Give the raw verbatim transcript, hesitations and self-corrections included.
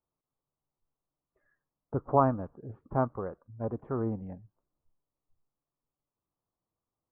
The climate is temperate Mediterranean.